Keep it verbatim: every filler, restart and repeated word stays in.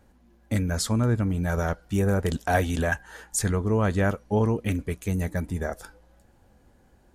En la zona denominada Piedra del Águila se logró hallar oro en pequeña cantidad.